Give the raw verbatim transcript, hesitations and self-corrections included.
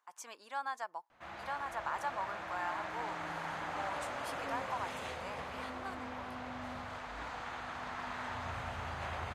아침에 일어나자 먹 일어나자마자 먹을 거야 하고 뭐 주무시기도 할 것 같은데.